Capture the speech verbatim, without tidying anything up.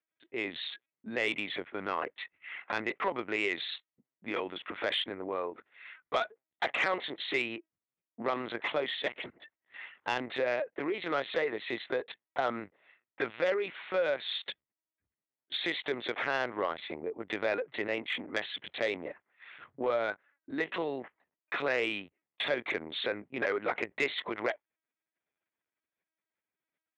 is ladies of the night, and it probably is the oldest profession in the world. But accountancy runs a close second. And uh, the reason I say this is that um, the very first systems of handwriting that were developed in ancient Mesopotamia were little clay tokens, and, you know, like a disc would rep